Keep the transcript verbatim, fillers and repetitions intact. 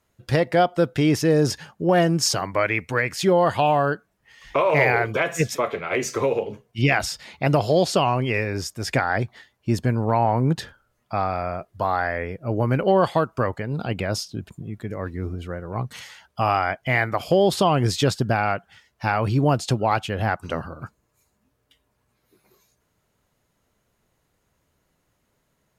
Pick up the pieces when somebody breaks your heart. Oh, and that's it's fucking ice cold. Yes. And the whole song is this guy. He's been wronged uh, by a woman, or heartbroken, I guess. You could argue who's right or wrong. Uh, and the whole song is just about how he wants to watch it happen to her.